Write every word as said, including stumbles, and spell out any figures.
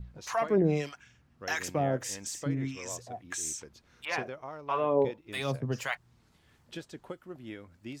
A proper name, right Xbox and Series will also X. Be aphids. Yeah, so there are a lot although of good they also retract. Just a quick review. These